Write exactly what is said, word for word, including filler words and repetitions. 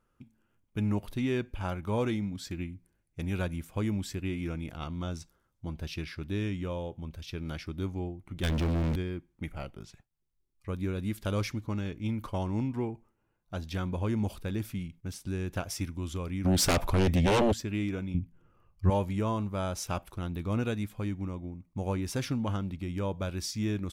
به نقطه پرگار این موسیقی، یعنی ردیف‌های موسیقی ایرانی اعم از منتشر شده یا منتشر نشده و تو گنج مونده میپردازه. رادیو ردیف تلاش میکنه این کانون رو از جنبه‌های مختلفی مثل تأثیرگذاری رو سبک‌های دیگر موسیقی ایرانی، راویان و ثبت کنندگان ردیف‌های گوناگون، مقایسهشون با هم دیگه یا بررسی